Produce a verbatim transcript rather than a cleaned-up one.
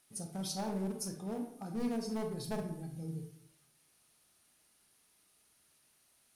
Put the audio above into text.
tasa lortzeko adierazle desberdinak daude.